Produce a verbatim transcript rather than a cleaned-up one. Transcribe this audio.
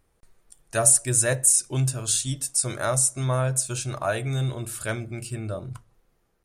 Das Gesetz unterschied zum ersten Mal zwischen eigenen und fremden Kindern.